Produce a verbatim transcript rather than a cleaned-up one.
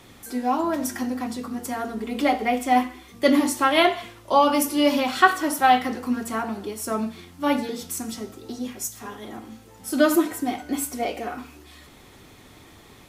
Du har, så kan du kanskje kommentere noe du gleder deg til denne høstferien. Og hvis du har hatt høstferie, kan du kommentere noe som var gildt som skjedde i høstferien. Så da snakkes vi neste uke.